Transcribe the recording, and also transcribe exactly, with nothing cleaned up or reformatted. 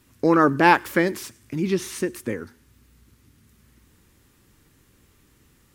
on our back fence, and he just sits there.